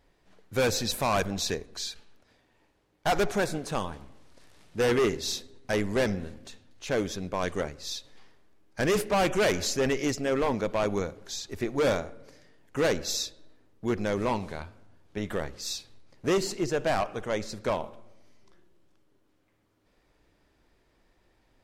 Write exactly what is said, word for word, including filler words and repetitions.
verses five and six. At the present time, there is a remnant chosen by grace. And if by grace, then it is no longer by works. If it were, grace would no longer be grace. This is about the grace of God.